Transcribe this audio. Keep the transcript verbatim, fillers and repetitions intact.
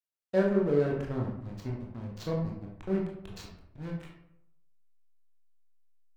Everywhere I turn, I seem to find something that points to it.